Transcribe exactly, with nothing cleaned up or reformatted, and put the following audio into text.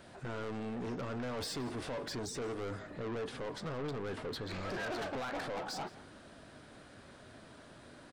Um, I'm now a silver fox instead of a, a red fox. No, I wasn't a red fox, wasn't I? I was a black fox.